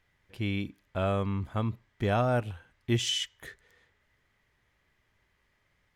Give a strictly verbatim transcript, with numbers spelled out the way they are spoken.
कि um, हम प्यार इश्क